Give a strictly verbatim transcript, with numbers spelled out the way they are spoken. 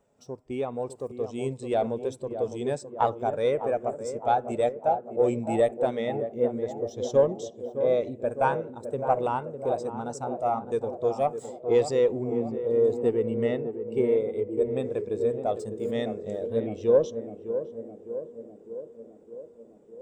sortir a molts tortosins i a moltes tortosines al carrer per a participar directa o indirectament en les processons i per tant estem parlant que la Setmana Santa de Tortosa és un esdeveniment que evidentment representa el sentiment religiós